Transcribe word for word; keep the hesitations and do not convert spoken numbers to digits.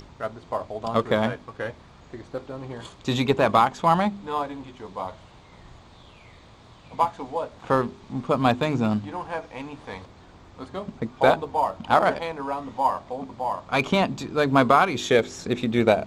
Grab this part. Hold on. Okay. To it. Okay. Take a step down to here. Did you get that box for me? No, I didn't get you a box. A box of what? For putting my things in. You don't have anything. Let's go. Like Hold that? the bar. Hold All right. your hand around the bar. Hold the bar. I can't do, like, my body shifts if you do that.